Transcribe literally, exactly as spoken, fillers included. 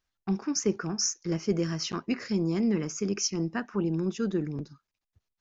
En conséquence, la fédération ukrainienne ne la sélectionne pas pour les mondiaux de Londres.